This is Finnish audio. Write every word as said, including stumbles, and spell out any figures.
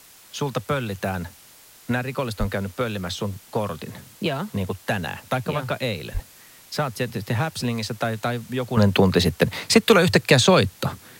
sulta pöllitään, nämä rikolliset on käynyt pöllimässä sun kortin, ja. Niin kuin tänään, taikka ja. Vaikka eilen. Sä oot tietysti Häpslingissä tai, tai jokunen tunti sitten. Sitten tulee yhtäkkiä soitto.